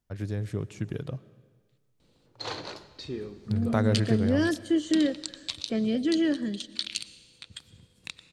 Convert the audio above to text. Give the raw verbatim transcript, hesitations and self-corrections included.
之间是有区别的。嗯，大概是这个样子。感觉就是感觉就是很